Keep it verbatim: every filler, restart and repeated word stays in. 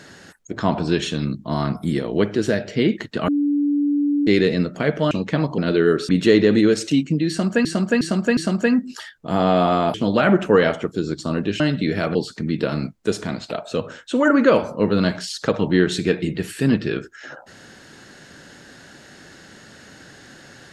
the composition on E O. What does that take? Are data in the pipeline, chemical, and other B J W S T can do something, something, something, something. Uh, additional laboratory astrophysics on additional. Do you have those can be done? This kind of stuff. So, so where do we go over the next couple of years to get a definitive